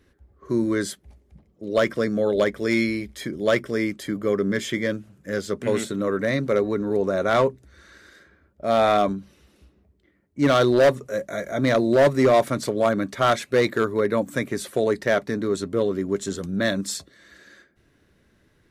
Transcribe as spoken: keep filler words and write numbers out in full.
who is likely more likely to likely to go to Michigan as opposed mm-hmm. to Notre Dame, but I wouldn't rule that out. Um, you know, I love. I, I mean, I love the offensive lineman Tosh Baker, who I don't think has fully tapped into his ability, which is immense.